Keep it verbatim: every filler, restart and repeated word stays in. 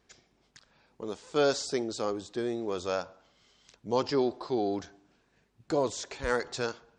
one of the first things I was doing was a module called God's Character